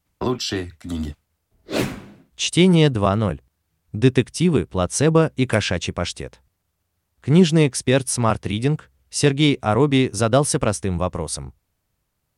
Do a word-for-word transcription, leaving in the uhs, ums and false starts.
Лучшие книги. Чтение два ноль. Детективы, плацебо и кошачий паштет. Книжный эксперт Smart Reading Сергей Ароби задался простым вопросом.